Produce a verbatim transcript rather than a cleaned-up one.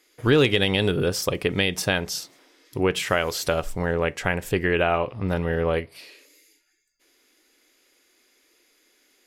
really getting into this, like it made sense, the witch trials stuff, and we were like trying to figure it out, and then we were like,